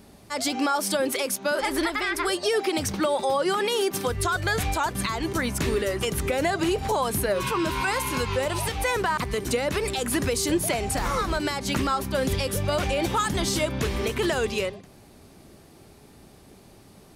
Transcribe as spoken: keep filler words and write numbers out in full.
Magic Milestones Expo is an event where you can explore all your needs for toddlers, tots and preschoolers. It's gonna be awesome from the first to the third of September at the Durban Exhibition Centre. Come a Magic Milestones Expo in partnership with Nickelodeon.